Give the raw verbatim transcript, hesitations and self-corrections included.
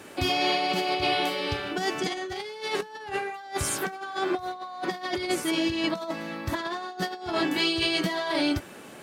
but deliver us from all that is evil. Hallowed be thy name.